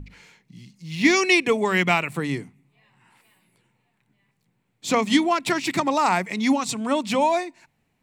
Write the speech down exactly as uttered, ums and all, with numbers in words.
You need to worry about it for you. So if you want church to come alive and you want some real joy,